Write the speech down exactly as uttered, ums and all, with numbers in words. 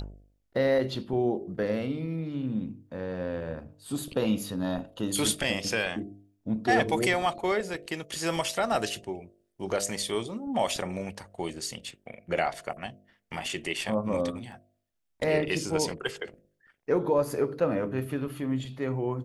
É, tipo, bem é, suspense, né? Aquele Suspense, suspense, é. um É, porque é terror. uma coisa que não precisa mostrar nada, tipo, Lugar Silencioso não mostra muita coisa, assim, tipo, gráfica, né? Mas te deixa muito Aham. agoniado. E É, esses, assim, eu tipo, prefiro. eu gosto, eu também, eu prefiro filme de terror